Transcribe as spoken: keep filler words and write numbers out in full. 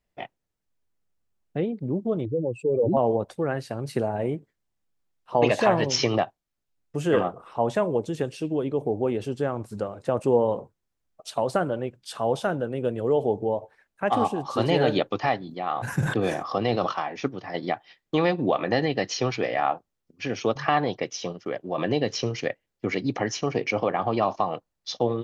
哎，如果你这么说的话，我突然想起来，好那个汤是像清的，不是，是吗？好像我之前吃过一个火锅也是这样子的，叫做潮汕的那个潮汕的那个牛肉火锅，它就啊，是和那个直接也不太一样，对，和那个还是不太一样，因为我们的那个清水呀，不是说它那个清水，我们那个清水就是一盆清水之后，然后要放葱，